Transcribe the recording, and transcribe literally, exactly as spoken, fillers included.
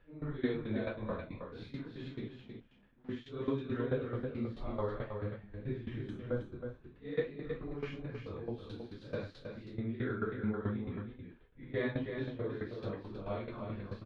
revealed in that morning are the secret sheets, which shows the dread of the king's power and his use of method. Yet, in proportion as the hopes of success became nearer and more immediate, began to show itself with eye confidence